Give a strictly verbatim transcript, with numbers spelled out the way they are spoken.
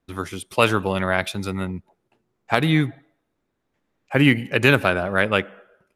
versus pleasurable interactions, and then how do you how do you identify that, right? Like